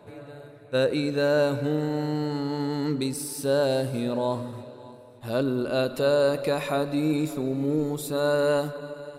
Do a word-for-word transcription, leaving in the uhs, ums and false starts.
فإذا هم بالساهرة هل أتاك حديث موسى